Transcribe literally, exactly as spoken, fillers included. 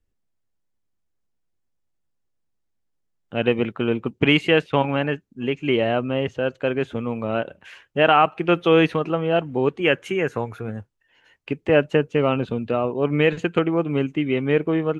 अरे बिल्कुल बिल्कुल, प्रीशियस सॉन्ग मैंने लिख लिया है, अब मैं सर्च करके सुनूंगा। यार आपकी तो चॉइस मतलब यार बहुत ही अच्छी है सॉन्ग्स में। कितने अच्छे अच्छे गाने सुनते हो आप, और मेरे से थोड़ी बहुत मिलती भी है। मेरे को भी मतलब